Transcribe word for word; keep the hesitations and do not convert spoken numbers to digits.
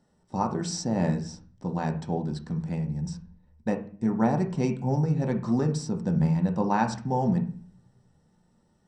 Father says, the lad told his companions, that Eradicate only had a glimpse of the man at the last moment.